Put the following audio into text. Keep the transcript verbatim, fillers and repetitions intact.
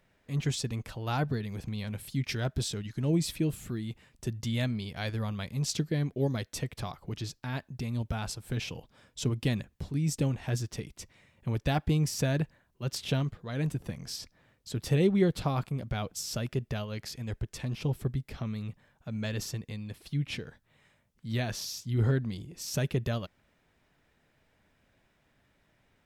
interested in collaborating with me on a future episode, you can always feel free to D M me either on my Instagram or my TikTok, which is at Daniel Bass Official. So again, please don't hesitate. And with that being said, let's jump right into things. So today we are talking about psychedelics and their potential for becoming a medicine in the future. Yes, you heard me, psychedelic.